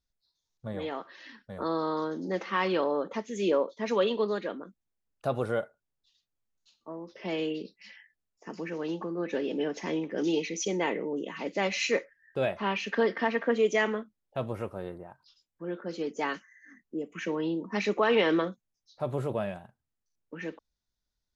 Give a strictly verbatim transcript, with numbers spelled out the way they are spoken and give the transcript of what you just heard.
没有，没有，没有。呃，那他有他自己有，他是文艺工作者吗？他不是。OK， 他不是文艺工作者，也没有参与革命，是现代人物，也还在世。对。他是科他是科学家吗？他不是科学家。不是科学家，也不是文艺，他是官员吗？他不是官员。不是。